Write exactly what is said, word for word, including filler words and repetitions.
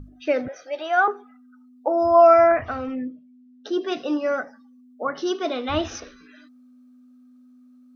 share this video, or um, keep it in your, or keep it a nice